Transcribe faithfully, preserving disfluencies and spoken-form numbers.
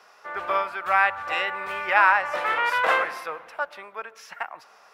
The buzz would right dead in the eyes. And your story's so touching, but it sounds